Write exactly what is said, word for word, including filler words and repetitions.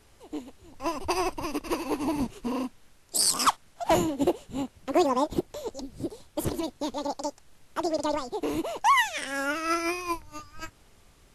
Agree a little bit. This is me. Yeah, I get it. I get it. I think we can get it right.